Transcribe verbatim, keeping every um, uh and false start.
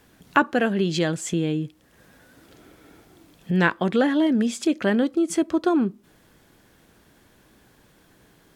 a prohlížel si jej. Na odlehlém místě klenotnice potom